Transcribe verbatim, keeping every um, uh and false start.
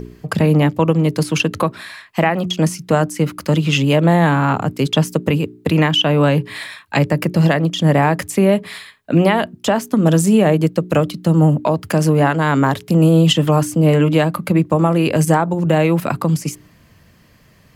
Ukrajine a podobne. To sú všetko hraničné situácie, v ktorých žijeme a, a tie často pri, prinášajú aj, aj takéto hraničné reakcie. Mňa často mrzí a ide to proti tomu odkazu Jana a Martiny, že vlastne ľudia ako keby pomaly zabúdajú, v akom si